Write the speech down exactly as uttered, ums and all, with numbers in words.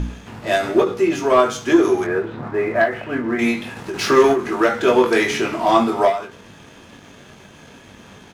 And what these rods do is they actually read the true direct elevation on the rod